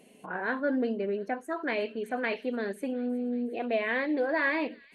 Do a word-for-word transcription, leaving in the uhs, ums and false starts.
Đó, hơn mình để mình chăm sóc này, thì sau này khi mà sinh em bé nữa ra ấy